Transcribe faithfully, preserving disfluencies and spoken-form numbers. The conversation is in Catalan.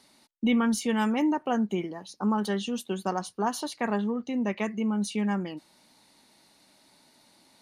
Dimensionament de plantilles, amb els ajustos de les places que resultin d'aquest dimensionament.